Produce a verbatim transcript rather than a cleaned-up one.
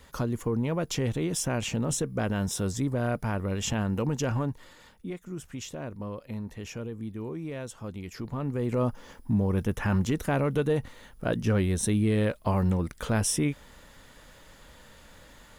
کالیفرنیا و چهره سرشناس بدنسازی و پرورش اندام جهان یک روز پیشتر با انتشار ویدئویی از هادی چوپان وی را مورد تمجید قرار داده و جایزه آرنولد کلاسیک